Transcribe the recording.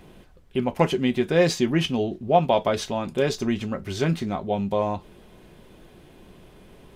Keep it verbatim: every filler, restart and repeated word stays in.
In my project media, there's the original one bar bass line, there's the region representing that one bar.